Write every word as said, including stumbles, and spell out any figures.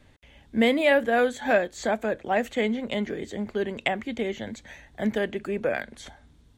Many of those hurt suffered life-changing injuries including amputations and third-degree burns.